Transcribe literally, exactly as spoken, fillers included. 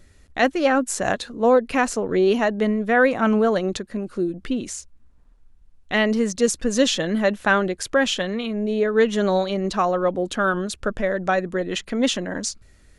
At the outset, Lord Castlereagh had been very unwilling to conclude peace, and his disposition had found expression in the original intolerable terms prepared by the British commissioners.